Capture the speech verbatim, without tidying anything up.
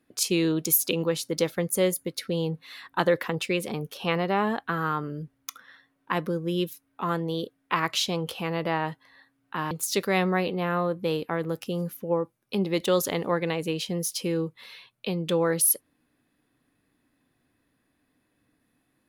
to distinguish the differences between other countries and Canada. Um, I believe on the Action Canada uh, Instagram right now, they are looking for individuals and organizations to endorse